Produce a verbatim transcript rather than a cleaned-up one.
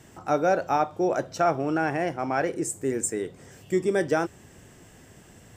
अगर आपको अच्छा होना है हमारे इस तेल से, क्योंकि मैं जान